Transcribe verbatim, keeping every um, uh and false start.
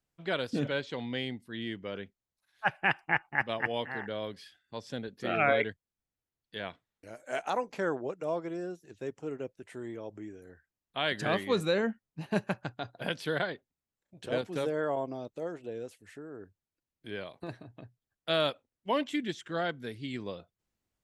I've got a special meme for you, buddy, about Walker dogs. I'll send it to All you right. later. Yeah. yeah. I don't care what dog it is. If they put it up the tree, I'll be there. I agree. Tough was there. That's right. Tough yeah, was tough. there on uh, Thursday. That's for sure. Yeah. uh, why don't you describe the Gila